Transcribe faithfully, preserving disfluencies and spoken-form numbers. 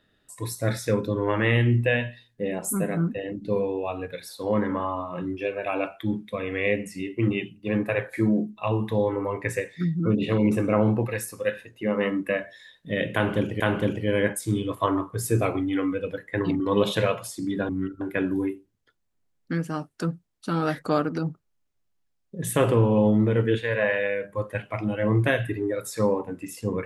spostarsi autonomamente e a stare Mhm. attento alle persone, ma in generale a tutto, ai mezzi, quindi diventare più autonomo, anche se, come Mhm. diciamo, mi sembrava un po' presto, però effettivamente eh, tanti altri, tanti altri ragazzini lo fanno a questa età, quindi non vedo perché non, Sì, non lasciare la possibilità anche a lui. esatto, sono d'accordo. È stato un vero piacere poter parlare con te, ti ringrazio tantissimo per